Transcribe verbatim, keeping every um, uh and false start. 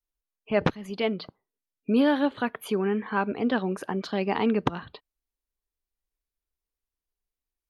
Herr Präsident, mehrere Fraktionen haben Änderungsanträge eingebracht.